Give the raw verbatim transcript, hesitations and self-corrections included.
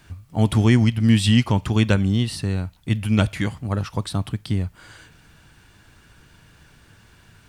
Entouré, oui, de musique, entouré d'amis c'est... et de nature. Voilà, je crois que c'est un truc qui est...